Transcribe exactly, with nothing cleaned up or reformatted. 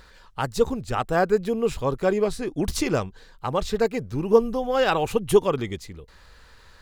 আজ যখন যাতায়াতের জন্য সরকারি বাসে উঠছিলাম, আমার সেটাকে দুর্গন্ধময় আর অসহ্যকর লেগেছিল।